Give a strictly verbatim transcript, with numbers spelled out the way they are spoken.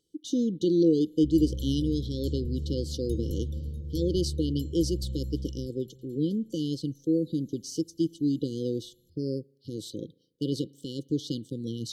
To Deloitte, they do this annual holiday retail survey. Holiday spending is expected to average one thousand four hundred sixty-three dollars per household. That is up five percent from last